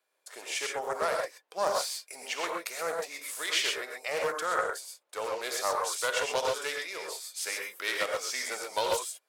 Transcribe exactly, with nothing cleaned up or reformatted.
can ship overnight. Plus, enjoy guaranteed free shipping and returns. Don't miss our special Mother's Day deals. Save big on the season's most